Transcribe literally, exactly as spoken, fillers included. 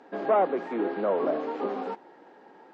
Barbecues, no less.